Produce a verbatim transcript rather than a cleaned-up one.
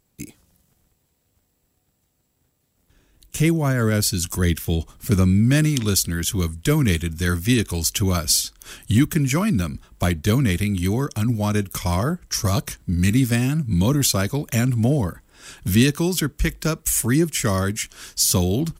K Y R S is grateful for the many listeners who have donated their vehicles to us. You can join them by donating your unwanted car, truck, minivan, motorcycle, and more. Vehicles are picked up free of charge, sold,